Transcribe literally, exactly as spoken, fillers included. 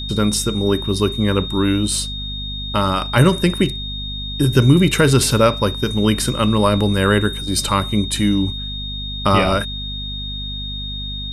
coincidence that Malik was looking at a bruise. Uh, I don't think we... The movie tries to set up like that Malik's an unreliable narrator because he's talking to... Uh, yeah.